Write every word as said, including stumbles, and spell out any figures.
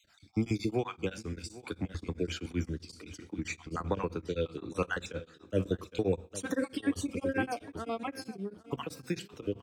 не его обязанность как можно больше вызнать из критикующих. Наоборот, это задача того, кто... Что-то как я тебе... Ну, просто ты что-то вот